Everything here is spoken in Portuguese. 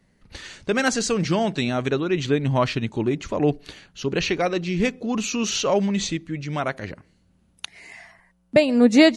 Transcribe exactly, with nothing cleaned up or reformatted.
Também na sessão de ontem, a vereadora Edilene Rocha Nicolete falou sobre a chegada de recursos ao município de Maracajá. Bem, no dia